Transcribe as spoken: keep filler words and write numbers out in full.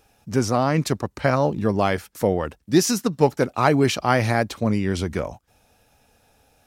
designed to propel your life forward. This is the book that I wish I had twenty years ago.